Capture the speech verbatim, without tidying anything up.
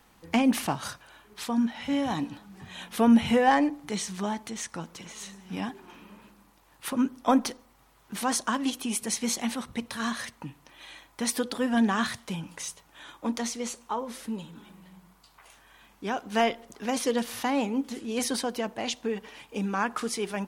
Einfach vom Hören. Vom Hören des Wortes Gottes. Ja? Vom, und was auch wichtig ist, dass wir es einfach betrachten. Dass du drüber nachdenkst. Und dass wir es aufnehmen. Ja, weil, weißt du, der Feind, Jesus hat ja ein Beispiel im Markus-Evangelium